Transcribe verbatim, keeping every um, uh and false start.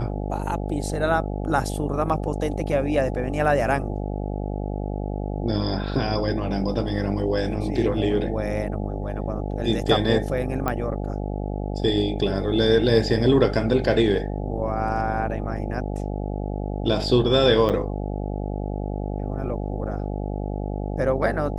Papi, esa era la, la zurda más potente que había. Después venía la de Arango. Ah, bueno, Arango también era muy bueno en Sí, tiros muy libres. bueno, muy bueno. Cuando él Y destacó tiene, fue en el Mallorca. sí, claro, le, le decían el huracán del Caribe, Guara, imagínate. la zurda de oro. Es una locura. Pero bueno,